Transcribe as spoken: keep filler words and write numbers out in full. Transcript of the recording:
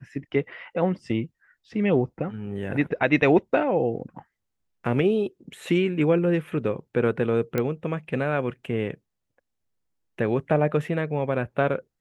decir que es un sí, sí me gusta. Mm, ¿A ti, ya. a ti te gusta o no? A mí sí, igual lo disfruto, pero te lo pregunto más que nada porque ¿te gusta la cocina como para estar